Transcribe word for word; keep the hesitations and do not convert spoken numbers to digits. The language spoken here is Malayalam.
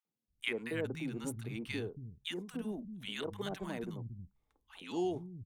എന്റെ അടുത്ത് ഇരുന്ന സ്ത്രീക്ക് എന്തൊരു വിയർപ്പ് നാറ്റമായിരുന്നു. അയ്യോ,